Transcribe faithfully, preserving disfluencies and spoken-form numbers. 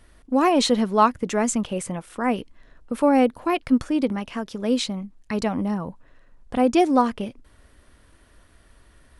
Why I should have locked the dressing case in a fright before I had quite completed my calculation, I don't know, but I did lock it.